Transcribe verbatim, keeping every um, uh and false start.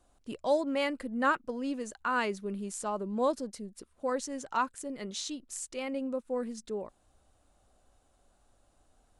The old man could not believe his eyes when he saw the multitudes of horses, oxen, and sheep standing before his door.